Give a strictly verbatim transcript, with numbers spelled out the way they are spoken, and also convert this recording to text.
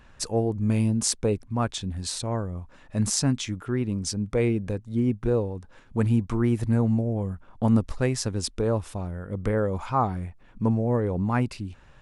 This old man spake much in his sorrow, and sent you greetings, and bade that ye build, when he breathed no more, on the place of his balefire a barrow high, memorial mighty.